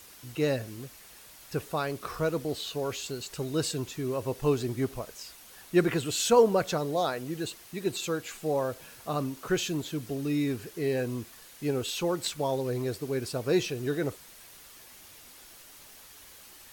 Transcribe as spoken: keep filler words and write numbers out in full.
again, to find credible sources to listen to of opposing viewpoints. Yeah, because with so much online, you just you could search for um, Christians who believe in, you know, sword swallowing as the way to salvation. You're going to